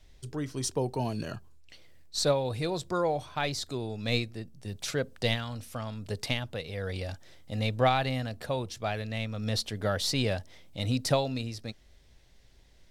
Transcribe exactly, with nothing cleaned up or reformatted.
briefly spoke on there. So Hillsborough High School made the, the trip down from the Tampa area, and they brought in a coach by the name of Mister Garcia, and he told me he's been